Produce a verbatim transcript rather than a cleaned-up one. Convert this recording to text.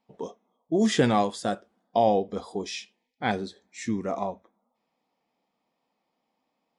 او شناسد آب خوش از شور آب.